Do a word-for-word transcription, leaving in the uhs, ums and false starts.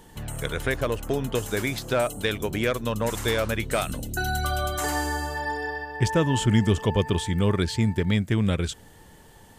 que refleja los puntos de vista del gobierno norteamericano. Estados Unidos copatrocinó recientemente una resolución